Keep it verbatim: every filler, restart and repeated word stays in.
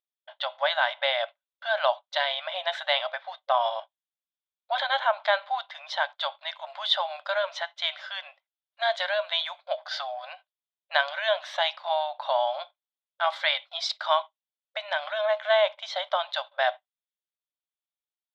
จบไว้หลายแบบเพื่อหลอกใจไม่ให้นักแสดงเอาไปพูดต่อวัฒนธรรมการพูดถึงฉากจบในกลุ่มผู้ชมก็เริ่มชัดเจนขึ้นน่าจะเริ่มในยุคหกสิบหนังเรื่องไซโคของอัลเฟรด ฮิชค็อกเป็นหนังเรื่องแรกๆที่ใช้ตอนจบแบบ